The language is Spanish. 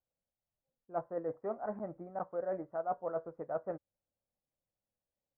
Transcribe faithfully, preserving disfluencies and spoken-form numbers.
La selección argentina fue realizada por la Sociedad Central.